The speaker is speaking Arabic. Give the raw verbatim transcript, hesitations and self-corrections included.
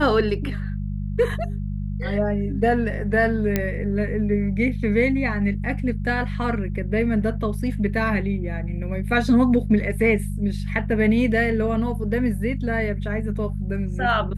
هقول لك. يعني ده ال- ده ال- اللي اللي جه في بالي عن الاكل بتاع الحر، كان دايما ده التوصيف بتاعها ليه، يعني انه ما ينفعش نطبخ من الاساس، مش حتى بانيه ده اللي هو نقف قدام الزيت، لا هي مش عايزه تقف قدام الزيت. صعب